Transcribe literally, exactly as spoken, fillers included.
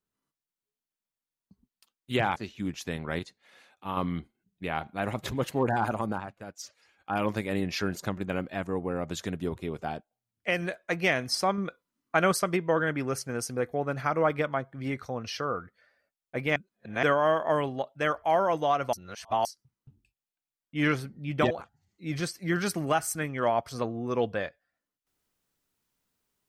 Yeah, it's a huge thing, right? Um, yeah, I don't have too much more to add on that. That's I don't think any insurance company that I'm ever aware of is going to be okay with that. And again, some I know some people are going to be listening to this and be like, well, then how do I get my vehicle insured? Again, there are, are a lo- there are a lot of options. You just you don't yeah. you just you're just lessening your options a little bit.